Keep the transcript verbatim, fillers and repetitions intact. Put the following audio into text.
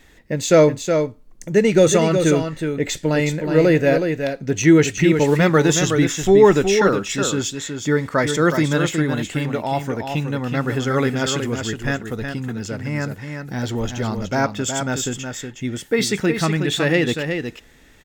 And so, and so then he goes, then on, he goes to on to explain, explain really, that, really that the Jewish, the Jewish people, remember, people, this, remember is this is before the church. The church. This, is, this is during Christ's during earthly Christ's ministry when he came to offer the kingdom. Remember, his early message was repent, for the kingdom is at hand, as was John the Baptist's message. He was basically coming to say, hey, the